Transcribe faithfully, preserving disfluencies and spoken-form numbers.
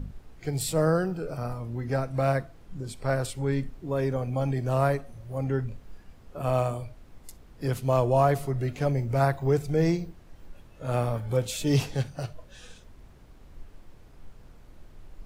concerned. Uh, we got back this past week late on Monday night, wondered uh, if my wife would be coming back with me, uh, but she